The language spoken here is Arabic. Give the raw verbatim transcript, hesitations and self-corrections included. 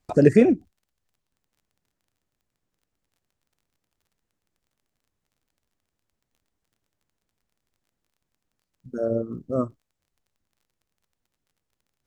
مختلفين. اه. آه.